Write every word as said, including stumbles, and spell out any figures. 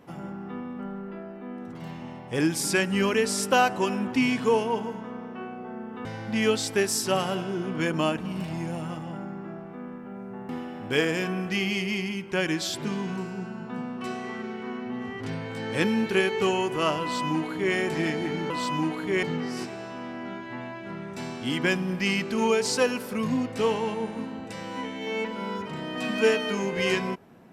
El Señor está contigo, Dios te salve María, bendita eres tú entre todas mujeres, mujeres, y bendito es el fruto de tu vientre.